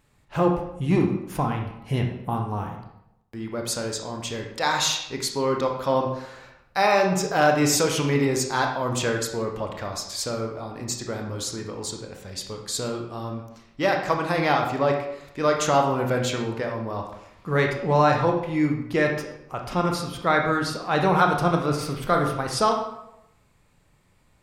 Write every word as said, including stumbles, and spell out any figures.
help you find him online. The website is armchair dash explorer dot com, and uh, the social media is at Armchair Explorer Podcast. So on Instagram mostly, but also a bit of Facebook. So um, yeah, come and hang out if you like. If you like travel and adventure, we'll get on well. Great. Well, I hope you get a ton of subscribers. I don't have a ton of subscribers myself,